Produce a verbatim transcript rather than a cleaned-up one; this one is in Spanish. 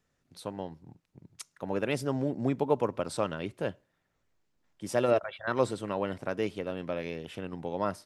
somos, como que termina siendo muy, muy poco por persona, ¿viste? Quizá lo de rellenarlos es una buena estrategia también para que llenen un poco más.